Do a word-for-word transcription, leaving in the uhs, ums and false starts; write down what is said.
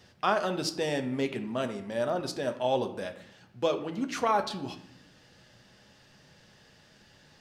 I understand making money, man. I understand all of that. But when you try to